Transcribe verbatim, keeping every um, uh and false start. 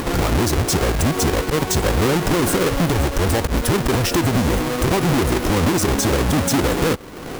Rendez un petit ratout, tireur, tireur, point fr ou dans vos points de vente habituels pour acheter vos billets. w w w point maison tiret deux tiret un